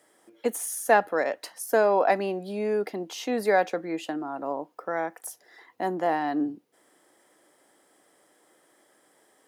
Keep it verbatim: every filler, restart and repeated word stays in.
It's separate. So, I mean, you can choose your attribution model, correct? And then